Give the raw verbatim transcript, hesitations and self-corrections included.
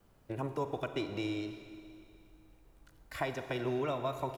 ทำตัวปกติดีใครจะไปรู้เราว่าเขา